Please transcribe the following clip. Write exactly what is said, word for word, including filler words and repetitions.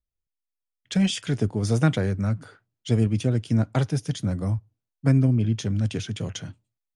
Część krytyków zaznacza jednak, że wielbiciele kina artystycznego będą mieli czym nacieszyć oczy.